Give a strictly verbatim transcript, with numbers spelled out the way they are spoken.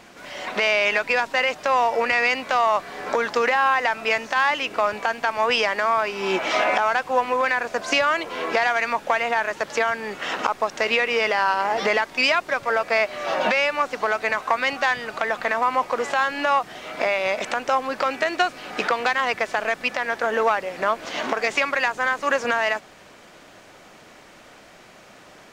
de lo que iba a ser esto un evento cultural, ambiental y con tanta movida, ¿no? Y la verdad que hubo muy buena recepción y ahora veremos cuál es la recepción a posteriori de la, de la actividad, pero por lo que vemos y por lo que nos comentan con los que nos vamos cruzando, eh, están todos muy contentos y con ganas de que se repita en otros lugares, ¿no? Porque siempre la zona sur es una de las